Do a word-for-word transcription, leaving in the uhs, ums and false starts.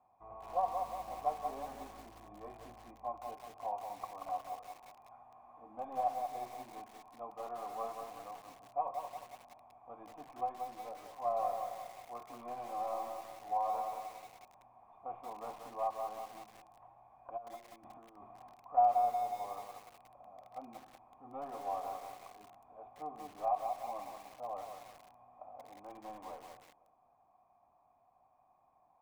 I'd like to introduce you to the A C C puncture precaution for an outdoor. In many applications, it's no better or worse than open propeller. But in situations that require working in and around water, special rescue operations, navigating through crowded or uh, unfamiliar water, it has proven to be the optimum propeller uh, in many, many ways.